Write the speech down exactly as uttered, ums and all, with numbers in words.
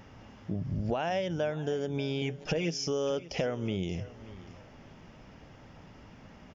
Why learned me? Please tell me.